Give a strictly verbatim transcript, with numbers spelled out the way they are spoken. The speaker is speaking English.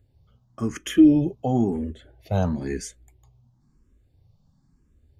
of two old families.